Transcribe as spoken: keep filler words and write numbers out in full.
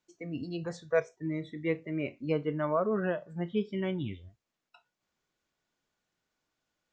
и негосударственными субъектами ядерного оружия значительно ниже.